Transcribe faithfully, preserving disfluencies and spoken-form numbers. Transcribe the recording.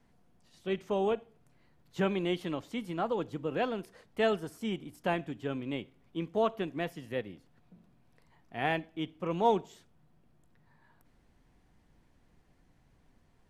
Straightforward. Germination of seeds. In other words, gibberellins tells the seed it's time to germinate. Important message that is. And it promotes